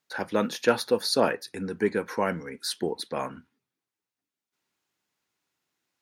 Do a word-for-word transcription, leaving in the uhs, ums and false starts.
have lunch just off-site in the bigger primary sports barn.